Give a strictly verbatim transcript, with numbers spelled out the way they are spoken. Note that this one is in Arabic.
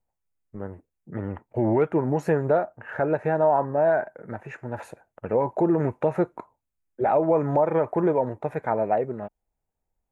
من من قوته الموسم ده خلى فيها نوعا ما مفيش منافسة، اللي هو كله متفق. لأول مرة كله يبقى متفق على لعيب النهارده.